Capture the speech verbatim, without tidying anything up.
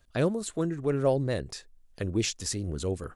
I almost wondered what it all meant and wished the scene was over.